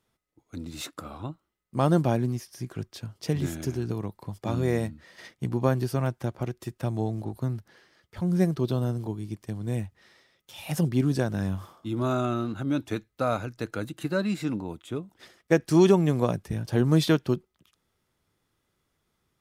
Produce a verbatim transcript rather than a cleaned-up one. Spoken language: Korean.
웬일이실까? 많은 바이올리니스트들이 그렇죠. 첼리스트들도 네. 그렇고 바흐의 음. 이 무반주 소나타 파르티타 모음곡은 평생 도전하는 곡이기 때문에 계속 미루잖아요. 이만하면 됐다 할 때까지 기다리시는 거겠죠? 그러니까 두 종류인 것 같아요. 젊은 시절 도,